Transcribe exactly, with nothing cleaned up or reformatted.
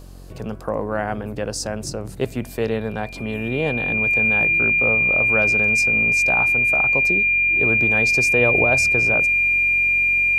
in the program and get a sense of if you'd fit in in that community and, and within that group of, of residents and staff and faculty. It would be nice to stay out west because that's